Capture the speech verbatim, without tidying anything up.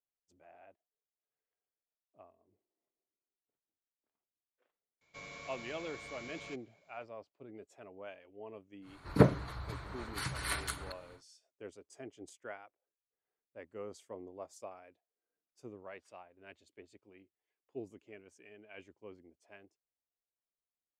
It's bad. Um, on the other, so I mentioned as I was putting the tent away, one of the conclusions I made was there's a tension strap that goes from the left side to the right side, and that just basically pulls the canvas in as you're closing the tent.